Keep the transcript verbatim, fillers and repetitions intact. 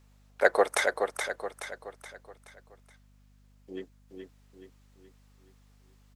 Recorta, recorta, recorta, recorta, recorta, recorta. Sí, sí, sí, sí, sí.